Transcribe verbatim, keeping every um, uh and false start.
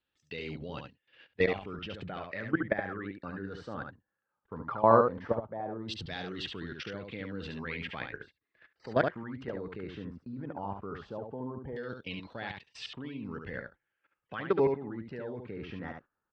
day one. They offer just about every battery under the sun, from car and truck batteries to batteries for your trail cameras and rangefinders. Select retail locations even offer cell phone repair and cracked screen repair. Find a local retail location at